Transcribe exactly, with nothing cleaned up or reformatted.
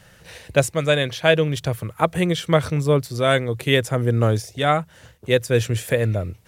Dass man seine Entscheidung nicht davon abhängig machen soll, zu sagen, okay, jetzt haben wir ein neues Jahr, jetzt werde ich mich verändern.